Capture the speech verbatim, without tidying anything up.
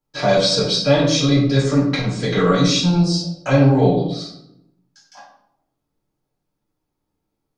have substantially different configurations and rules.